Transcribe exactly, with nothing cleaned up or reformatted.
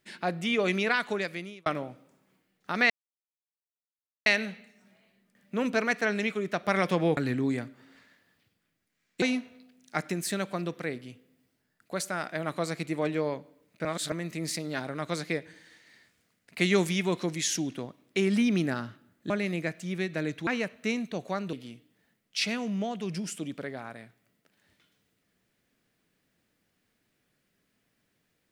a Dio i miracoli avvenivano. Amen. Non permettere al nemico di tappare la tua bocca. Alleluia. E poi attenzione quando preghi. Questa è una cosa che ti voglio personalmente insegnare, una cosa che, che io vivo e che ho vissuto. Elimina le parole negative dalle tue. Stai attento quando preghi. C'è un modo giusto di pregare.